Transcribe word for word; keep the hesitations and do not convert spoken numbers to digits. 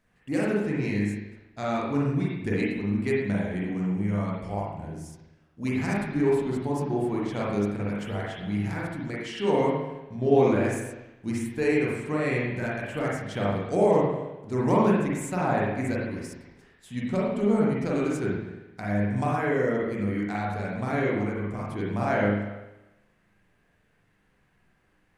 The other thing is, uh, when we date, when we get married, when we are partners, we have to be also responsible for each other's kind of attraction. We have to make sure, more or less, we stay in a frame that attracts each other, or the romantic side is at risk. So you come to her and you tell her, listen, I admire, you know, your abs, I admire whatever part you admire.